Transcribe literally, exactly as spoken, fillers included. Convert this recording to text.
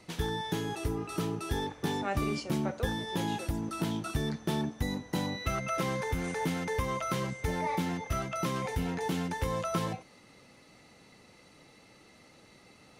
Смотри, сейчас потухнет, я еще раз покажу.